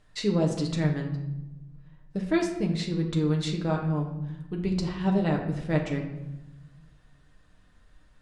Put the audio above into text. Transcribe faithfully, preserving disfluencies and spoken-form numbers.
She was determined. The first thing she would do when she got home would be to have it out with Frederick.